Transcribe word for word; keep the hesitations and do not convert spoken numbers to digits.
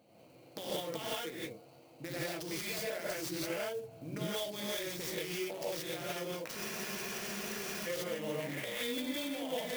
Total, desde la justicia transicional no pueden seguir ostentando eso de Colombia. El mismo